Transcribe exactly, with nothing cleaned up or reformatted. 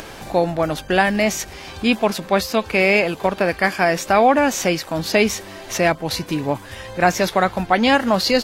con buenos planes y por supuesto que el corte de caja a esta hora, seis con seis, sea positivo. Gracias por acompañarnos. Y